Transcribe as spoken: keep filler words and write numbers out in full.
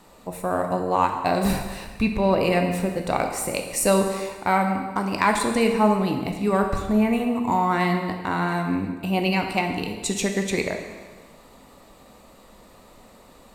well, for a lot of people and for the dog's sake. So um, on the actual day of Halloween, if you are planning on um, handing out candy to trick-or-treater,